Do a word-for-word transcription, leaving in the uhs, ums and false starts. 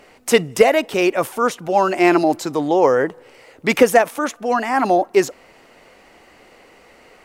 to dedicate a firstborn animal to the Lord, because that firstborn animal is